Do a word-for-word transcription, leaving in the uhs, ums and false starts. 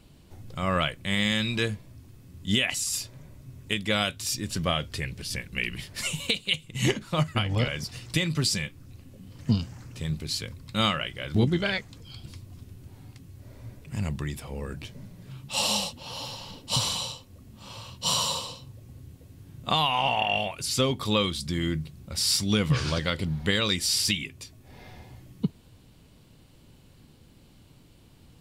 Alright, and yes. It got, it's about ten percent maybe. Alright, guys. ten percent. Hmm. ten percent. Alright, guys. We'll be back. Man, I breathe hard. Oh, so close, dude. A sliver. Like I could barely see it.